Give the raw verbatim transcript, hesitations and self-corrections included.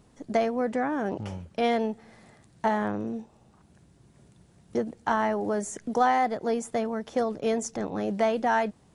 They were drunk. Mm. And um, I was glad at least they were killed instantly. They died